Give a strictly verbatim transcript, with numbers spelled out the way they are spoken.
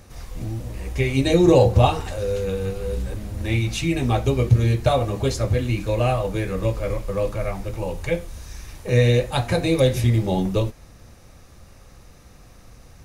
che in Europa eh, nei cinema dove proiettavano questa pellicola, ovvero Rock, Rock Around the Clock, eh, accadeva il finimondo.